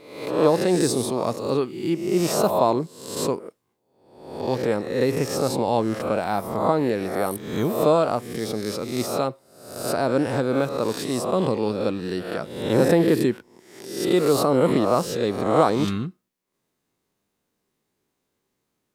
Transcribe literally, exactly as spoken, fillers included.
jag tänker som så att alltså, i, i vissa fall så återigen, det är texterna som har avgjort vad det är för genre lite grann. Jo. För att, liksom, att vissa, så även heavy metal och sleazeband har låtit väldigt lika. Jo. Jag tänker typ Skid Rows andra skiva, Slave to the Grind. Mm.